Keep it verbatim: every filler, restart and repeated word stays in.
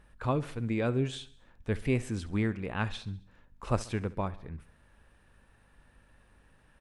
Kauf and the others, their faces weirdly ashen, clustered about in